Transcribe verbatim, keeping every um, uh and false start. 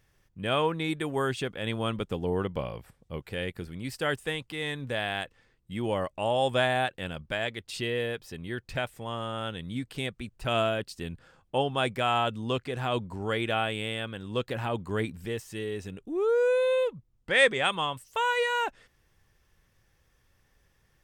No need to worship anyone but the Lord above, okay? Because when you start thinking that you are all that and a bag of chips and you're Teflon and you can't be touched and, oh, my God, look at how great I am and look at how great this is and, woo, baby, I'm on fire.